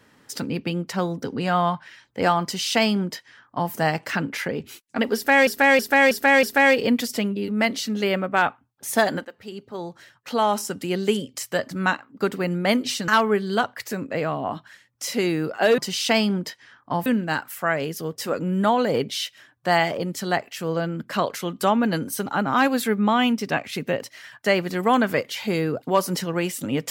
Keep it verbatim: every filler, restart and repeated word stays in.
constantly being told that we are, they aren't ashamed of their country. And it was very, very, very, very, very interesting. You mentioned, Liam, about certain of the people, class of the elite that Matt Goodwin mentioned, how reluctant they are to, oh, ashamed of that phrase or to acknowledge their intellectual and cultural dominance. And, and I was reminded, actually, that David Aaronovitch, who was until recently a